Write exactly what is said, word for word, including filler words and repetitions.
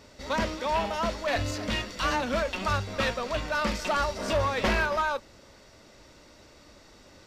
Back on out west, I heard my baby went down south, so I yelled out.